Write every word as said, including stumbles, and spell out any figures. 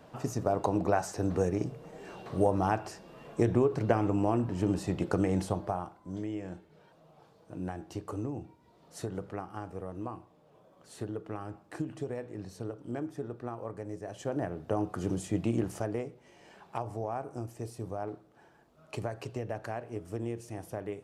Festivals comme Glastonbury, WOMAD et d'autres dans le monde, je me suis dit que mais ils ne sont pas mieux nantis que nous sur le plan environnement, sur le plan culturel, même sur le plan organisationnel. Donc je me suis dit qu'il fallait avoir un festival qui va quitter Dakar et venir s'installer